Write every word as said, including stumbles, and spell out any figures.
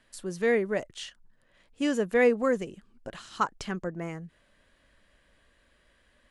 was very rich. He was a very worthy but hot-tempered man.